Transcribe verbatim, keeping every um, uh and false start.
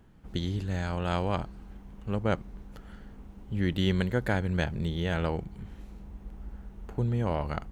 ปีที่แล้วแล้วอะแล้วแบบอยู่ดีมันก็กลายเป็นแบบนี้อะเราพูดไม่ออกอะ